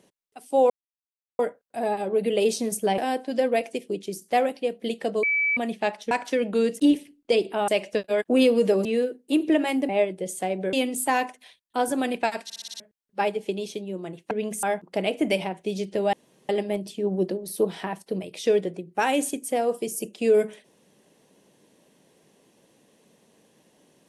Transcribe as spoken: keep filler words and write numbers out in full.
for uh, regulations like uh, to directive, which is directly applicable to manufactured goods, if they are sector, we would you implement the Cyber Act as a manufacturer. By definition, your manufacturing are connected, they have digital element. You would also have to make sure the device itself is secure.